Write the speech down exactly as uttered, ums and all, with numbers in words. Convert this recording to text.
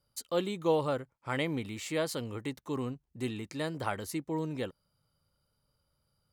अली गौहर हाणें मिलिशिया संघटीत करून दिल्लींतल्यान धाडसी पळून गेलो.